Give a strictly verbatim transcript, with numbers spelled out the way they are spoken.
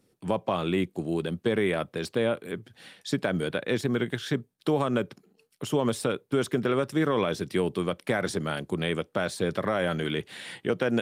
vapaan liikkuvuuden periaatteesta ja sitä myötä esimerkiksi tuhannet Suomessa työskentelevät virolaiset joutuivat kärsimään, kun eivät päässeet rajan yli. Joten